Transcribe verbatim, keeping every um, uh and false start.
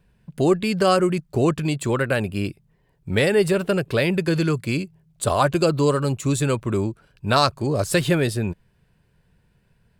పోటీదారుడి కోటుని చూడటానికి మేనేజర్ తన క్లయింట్ గదిలోకి చాటుగా దూరడం చూసినప్పుడు నాకు అసహ్యమేసింది.